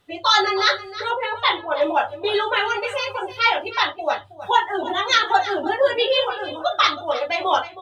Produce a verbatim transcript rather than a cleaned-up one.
ในตอนนั้นนะเราพยายามปั่นป่วนไปหมดมีรู้ไหมว่าไม่ใช่คนไข้หรอกที่ปั่นป่วนคนอื่นพนักงานคนอื่นเพื่อนๆพี่ๆคนอื่นเขาก็ปั่นป่วนกันไปหมด